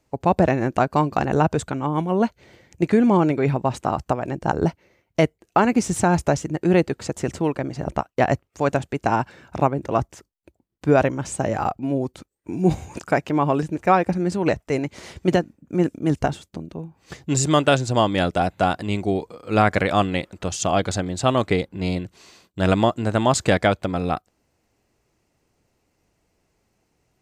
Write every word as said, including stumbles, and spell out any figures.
paperinen tai kankainen läpyskä naamalle, niin kyllä mä oon niin kuin ihan vastaanottavainen tälle. Et ainakin se säästäisi ne yritykset siltä sulkemiselta ja että voitaisiin pitää ravintolat pyörimässä ja muut, muut kaikki mahdolliset, mitkä aikaisemmin suljettiin. Niin mitä, mil, miltä susta tuntuu? No siis mä oon täysin samaa mieltä, että niin kuin lääkäri Anni tuossa aikaisemmin sanoikin, niin näillä ma- näitä maskeja käyttämällä